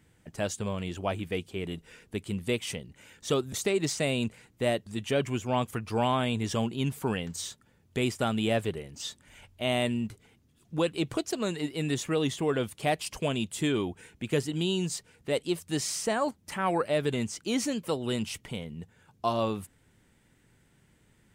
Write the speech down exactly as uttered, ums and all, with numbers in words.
testimony is why he vacated the conviction. So the state is saying that the judge was wrong for drawing his own inference based on the evidence. And what it puts him in, in this really sort of catch twenty-two, because it means that if the cell tower evidence isn't the linchpin of